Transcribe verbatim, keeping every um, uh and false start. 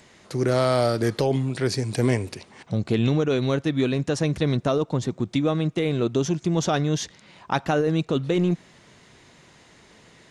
de Tom recientemente. Aunque el número de muertes violentas ha incrementado consecutivamente en los dos últimos años, académicos ven